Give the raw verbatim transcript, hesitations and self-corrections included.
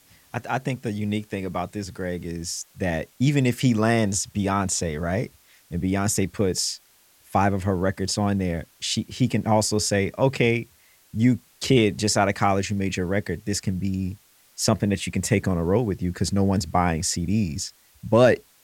I, th- I think the unique thing about this, Greg, is that even if he lands Beyonce, right, and Beyonce puts five of her records on there, she he can also say, okay, you kid just out of college who made your record, this can be something that you can take on a road with you because no one's buying C Ds. But